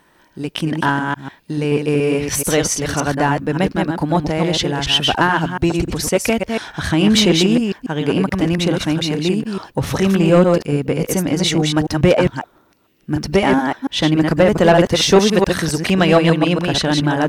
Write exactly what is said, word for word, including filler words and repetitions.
לקנאה, לסטרס, לחרדה, באמת מהמקומות האלה של ההשוואה הבלתי פוסקת, החיים שלי, הרגעים הקטנים של החיים שלי, הופכים להיות בעצם איזשהו מטבע. מטבע שאני מקבלת עליו את השווי ואת החיזוקים היומיומיים כאשר אני מעלה